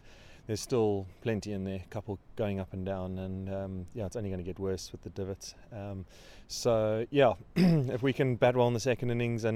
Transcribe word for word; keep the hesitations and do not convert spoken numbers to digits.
there's still plenty in there, a couple going up and down, and um, yeah, it's only going to get worse with the divots. Um, so yeah, if we can bat well in the second innings and